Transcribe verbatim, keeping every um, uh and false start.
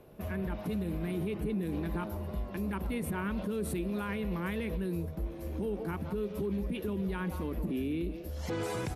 อันดับที่หนึ่งในฮิตที่หนึ่งนะครับอันดับที่สามคือสิงห์ไลท์หมายเลขหนึ่งผู้ขับคือคุณพิรมยานโสถี